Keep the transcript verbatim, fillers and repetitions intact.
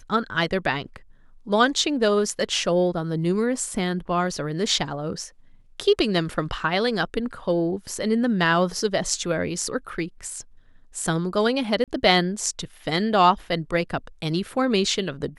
on either bank, launching those that shoaled on the numerous sandbars or in the shallows, keeping them from piling up in coves and in the mouths of estuaries or creeks, some going ahead at the bends to fend off and break up any formation of the